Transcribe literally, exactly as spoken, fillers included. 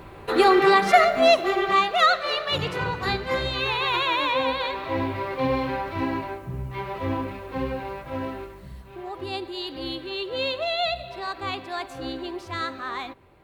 勇歌声迎来了明媚的春天，无边的绿云遮盖着青山。